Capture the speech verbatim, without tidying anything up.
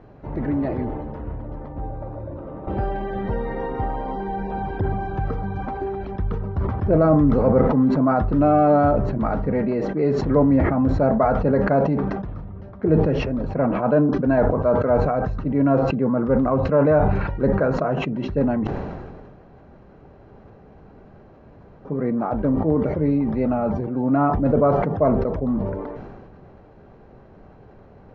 ትግርኛ እዩ ሰላም ዝኸበርኩም ሰማዕትና ሰማዕቲ ሬድዮ ኤስ ቢ ኤስ ሎሚ ሓሙስ ኣርባዕተ ለካቲት ክልተ ሽሕን ዕስራን ሓደን ብናይ ቆጣጥራ ሰዓት ስቱዲዮና ስቱዲዮ መልበርን ኣውስትራልያ ለካ ሰዓት ሽዱሽተ ናይ ክብሬና ዓደምኩ ድሕሪ ዜና ዝህልውና መደባት ክፋልጠኩም